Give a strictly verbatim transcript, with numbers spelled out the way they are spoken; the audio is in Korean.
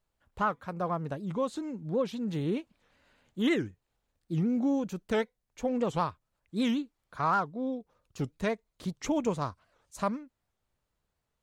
파악한다고 합니다. 이것은 무엇인지 일. 인구주택 총조사, 이. 가구주택 기초조사, 삼.